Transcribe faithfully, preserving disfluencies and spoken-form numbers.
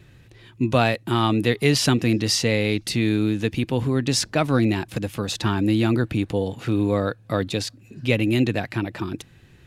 But um, there is something to say to the people who are discovering that for the first time, the younger people who are, are just getting into that kind of content.